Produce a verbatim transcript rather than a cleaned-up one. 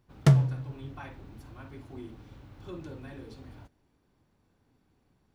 ออกจากตรงนี้ไปผมสามารถไปคุยเพิ่มเติมได้เลยใช่ไหมครับ